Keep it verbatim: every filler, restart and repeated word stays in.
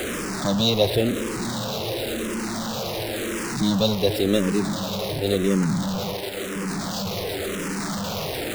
قبيلة في بلدة مأرب من اليمن.